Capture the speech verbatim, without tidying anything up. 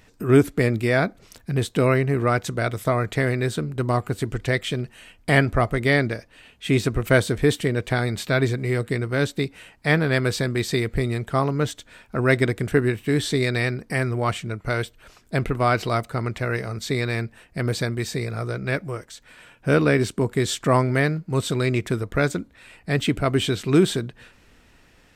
Ruth Ben-Ghiat, an historian who writes about authoritarianism, democracy protection, and propaganda. She's a professor of history and Italian studies at New York University and an M S N B C opinion columnist, a regular contributor to C N N and The Washington Post, and provides live commentary on C N N, M S N B C, and other networks. Her latest book is Strong Men, Mussolini to the Present, and she publishes Lucid,